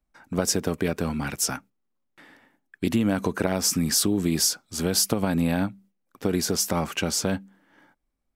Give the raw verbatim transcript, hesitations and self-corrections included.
dvadsiateho piateho marca. Vidíme ako krásny súvis zvestovania, ktorý sa stal v čase,